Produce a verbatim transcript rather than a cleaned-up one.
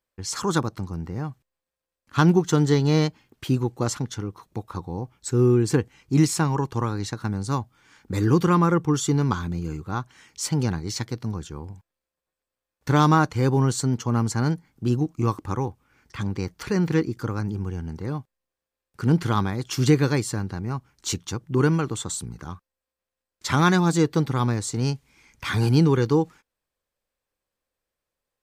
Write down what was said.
사로잡았던 건데요. 한국 전쟁의 비극과 상처를 극복하고 슬슬 일상으로 돌아가기 시작하면서 멜로드라마를 볼 수 있는 마음의 여유가 생겨나기 시작했던 거죠. 드라마 대본을 쓴 조남사는 미국 유학파로 당대의 트렌드를 이끌어간 인물이었는데요. 그는 드라마에 주제가가 있어야 한다며 직접 노랫말도 썼습니다. 장안의 화제였던 드라마였으니 당연히 노래도